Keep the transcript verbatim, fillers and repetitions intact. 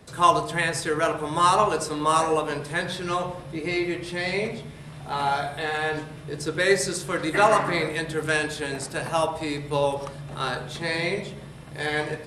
It's called a trans-theoretical model. It's a model of intentional behavior change, uh, and it's a basis for developing interventions to help people uh, change. And it,